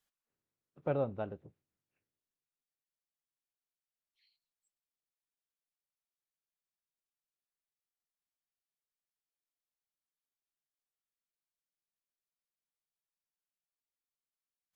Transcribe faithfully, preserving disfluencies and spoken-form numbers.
Perdón, dale tú.